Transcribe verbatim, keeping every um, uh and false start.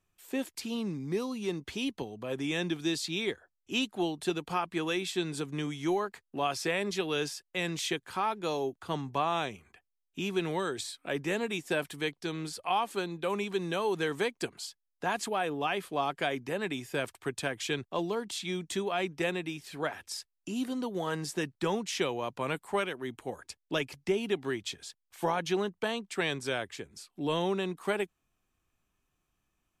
fifteen million people by the end of this year, equal to the populations of New York, Los Angeles, and Chicago combined. Even worse, identity theft victims often don't even know they're victims. That's why LifeLock Identity Theft Protection alerts you to identity threats, even the ones that don't show up on a credit report, like data breaches, fraudulent bank transactions, loan and credit